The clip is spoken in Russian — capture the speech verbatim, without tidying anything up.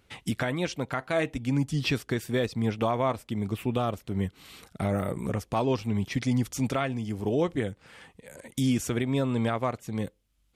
И, конечно, какая-то генетическая связь между аварскими государствами, расположенными чуть ли не в Центральной Европе, и современными аварцами